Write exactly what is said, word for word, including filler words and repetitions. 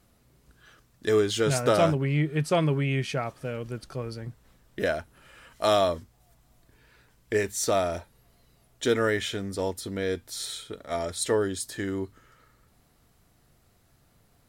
It was just no, it's uh, on the Wii U. It's on the Wii U shop though. That's closing. Yeah, um, it's uh, Generations Ultimate, uh, Stories two.